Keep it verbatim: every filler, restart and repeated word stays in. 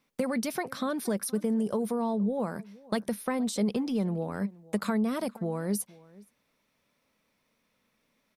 There were different conflicts within the overall war, like the French and Indian War, the Carnatic Wars,